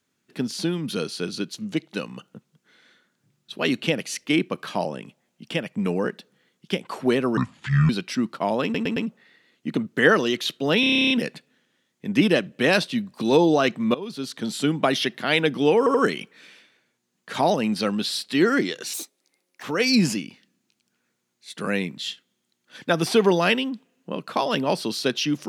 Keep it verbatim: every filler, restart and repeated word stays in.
consumes us as its victim. That's why you can't escape a calling. You can't ignore it. You can't quit or refuse a true calling. You can barely explain it. Indeed, at best, you glow like Moses consumed by Shekinah glory. Callings are mysterious, crazy, strange. Now, the silver lining? Well, calling also sets you free.